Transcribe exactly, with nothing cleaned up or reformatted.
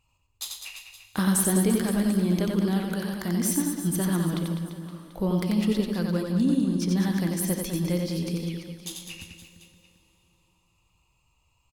ahasande nkaba ninyenda kunaruga kanisa nza aha murimo konka enjura ekagwa nyingi n'aha kanisa tindagireyo.